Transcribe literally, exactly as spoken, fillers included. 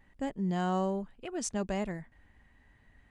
But no, it was no better.